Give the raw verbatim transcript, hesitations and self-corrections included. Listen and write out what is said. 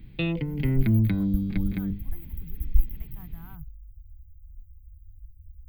ஒரு நாள் கூட எனக்கு விடுப்பே கிடைக்காதா?